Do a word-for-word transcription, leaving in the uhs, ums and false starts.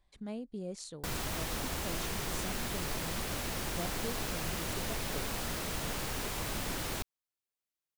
It may be a source of education for some children that will bring you to the